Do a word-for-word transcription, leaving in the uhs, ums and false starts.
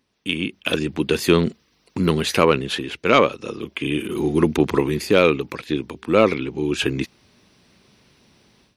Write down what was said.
e a Diputación non estaba nin se esperaba, dado que o Grupo Provincial do Partido Popular levou esa iniciativa